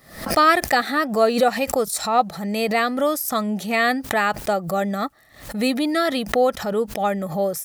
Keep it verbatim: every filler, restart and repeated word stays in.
व्यापार कहाँ गइरहेको छ भन्ने राम्रो संज्ञान प्राप्त गर्न विभिन्न रिपोर्टहरू पढ्नुहोस्।